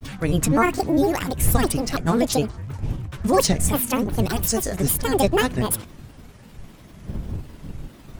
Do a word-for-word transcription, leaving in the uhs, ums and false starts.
bringing to market new and exciting technology. Vortex has strength in excess of the standard magnet.